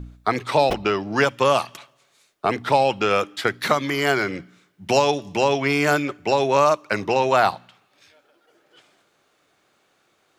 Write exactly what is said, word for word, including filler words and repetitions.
I'm called to rip up. I'm called to, to come in and blow, blow in, blow up, and blow out.